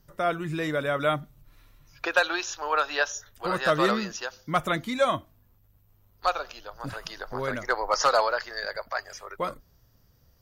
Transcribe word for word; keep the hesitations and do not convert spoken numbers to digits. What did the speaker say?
¿Qué tal? Luis Leiva le habla. ¿Qué tal, Luis? Muy buenos días. Buenos días a toda la audiencia. ¿Más tranquilo? Más tranquilo, más tranquilo. Más bueno. tranquilo, porque pasó la vorágine de la campaña, sobre todo.